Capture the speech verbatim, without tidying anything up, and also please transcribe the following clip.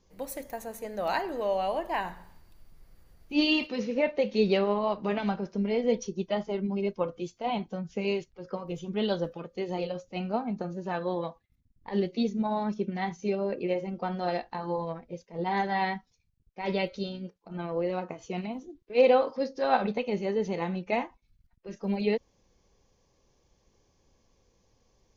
¿Vos estás haciendo algo ahora? Sí, pues fíjate que yo, bueno, me acostumbré desde chiquita a ser muy deportista, entonces pues como que siempre los deportes ahí los tengo, entonces hago atletismo, gimnasio y de vez en cuando ha- hago escalada, kayaking cuando me voy de vacaciones, pero justo ahorita que decías de cerámica, pues como yo